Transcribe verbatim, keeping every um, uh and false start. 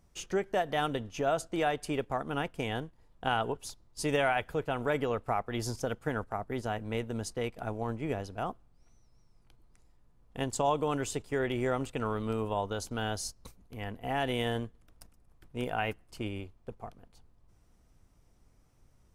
restrict that down to just the I T department, I can. Uh, whoops. See there, I clicked on regular properties instead of printer properties. I made the mistake I warned you guys about. And so I'll go under security here. I'm just going to remove all this mess and add in the I T department.